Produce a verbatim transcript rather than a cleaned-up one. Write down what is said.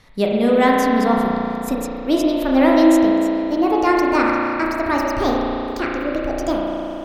Yet no ransom was offered, since, reasoning from their own instincts, they never doubted that, after the price was paid, the captive would be put to death.